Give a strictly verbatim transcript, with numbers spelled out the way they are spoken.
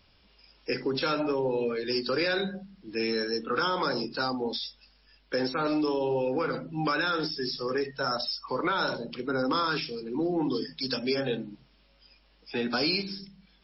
escuchando el editorial de, del programa y estábamos pensando, bueno, un balance sobre estas jornadas del primero de mayo en el mundo y aquí también en, en el país.